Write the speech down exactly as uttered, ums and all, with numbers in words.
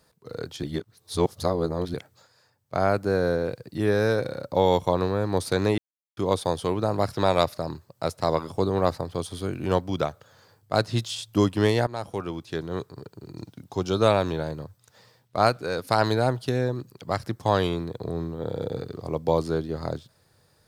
چه زوف سوادم زیرم. بعد یه آقا خانم مسن تو آسانسور بودن وقتی من رفتم از طبقه خودمون رفتم تو آسانسور، اینا بودن. بعد هیچ دگمه‌ای هم نخورده بود که نم... کجا دارن میرن اینا. بعد فهمیدم که وقتی پایین اون حالا بازر یا هر